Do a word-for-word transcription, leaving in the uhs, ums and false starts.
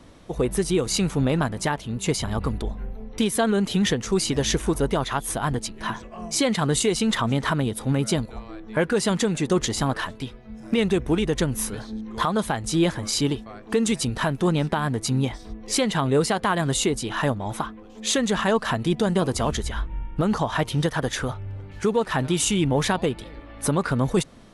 不悔自己有幸福美满的家庭，却想要更多。第三轮庭审出席的是负责调查此案的警探，现场的血腥场面他们也从没见过，而各项证据都指向了坎蒂。面对不利的证词，唐的反击也很犀利。根据警探多年办案的经验，现场留下大量的血迹，还有毛发，甚至还有坎蒂断掉的脚趾甲。门口还停着他的车，如果坎蒂蓄意谋杀贝蒂，怎么可能会